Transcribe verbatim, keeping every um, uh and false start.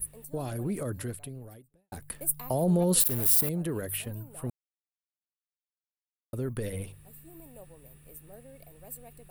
Why, we are drifting right back, almost in the same direction from Mother Bay. A human nobleman is murdered and resurrected